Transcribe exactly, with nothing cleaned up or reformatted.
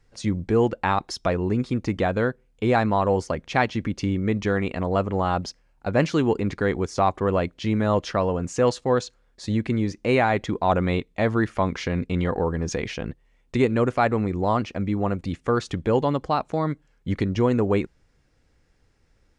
lets you build apps by linking together A I models like ChatGPT, Midjourney, and Eleven Labs. Eventually will integrate with software like Gmail, Trello, and Salesforce, so you can use A I to automate every function in your organization. To get notified when we launch and be one of the first to build on the platform, you can join the wait